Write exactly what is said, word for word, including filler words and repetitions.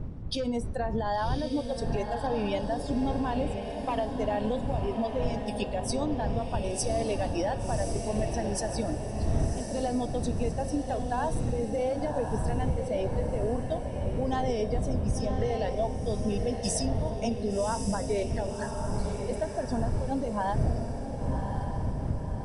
quienes trasladaban las motocicletas a viviendas subnormales para alterar los guarismos de identificación, dando apariencia de legalidad para su comercialización. Entre las motocicletas incautadas, tres de ellas registran antecedentes de hurto, una de ellas en diciembre del año dos mil veinticinco en Tuluá, Valle del Cauca. Estas personas fueron dejadas